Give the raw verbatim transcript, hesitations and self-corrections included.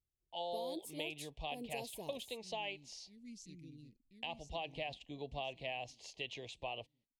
all major podcast hosting sites, Apple Podcasts, Google Podcasts, Stitcher, Spotify.